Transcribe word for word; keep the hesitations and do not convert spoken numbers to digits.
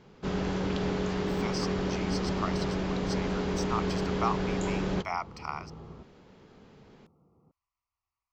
confessing Jesus Christ as Lord and Savior. It's not just about me being baptized.